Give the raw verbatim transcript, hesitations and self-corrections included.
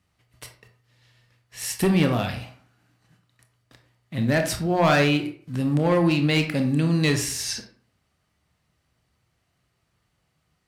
stimuli. And that's why the more we make a newness